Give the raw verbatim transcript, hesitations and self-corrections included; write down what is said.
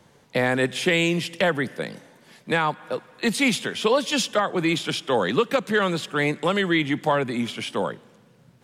and it changed everything. Now, it's Easter, so let's just start with the Easter story. Look up here on the screen. Let me read you part of the Easter story.